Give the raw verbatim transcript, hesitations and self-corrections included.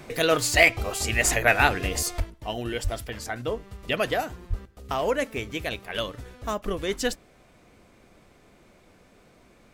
de calor secos y desagradables. ¿Aún lo estás pensando? ¡Llama ya! Ahora que llega el calor, aprovecha